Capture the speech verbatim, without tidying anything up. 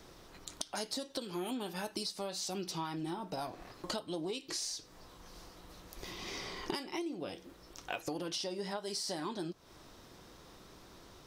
I took them home. I've had these for some time now, about a couple of weeks. And anyway, I thought I'd show you how they sound, and